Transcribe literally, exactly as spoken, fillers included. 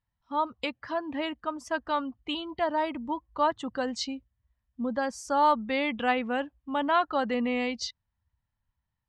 हम एखन धरि कमसँ कम तीनटा राइड बुक कऽ चुकल छी मुदा सब बेर ड्राइवर मना कऽ देने अछि।